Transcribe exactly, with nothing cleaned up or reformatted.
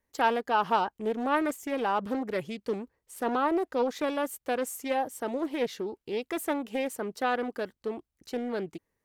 चालकाः निर्माणस्य लाभं ग्रहीतुं समानकौशलस्तरस्य समूहेषु एकसङ्घे सञ्चारं कर्तुं चिन्वन्ति।